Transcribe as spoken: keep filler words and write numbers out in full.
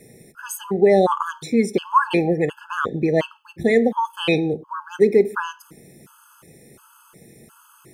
Well, on Tuesday we're going to come out and be like, we planned the whole thing, we're really good friends.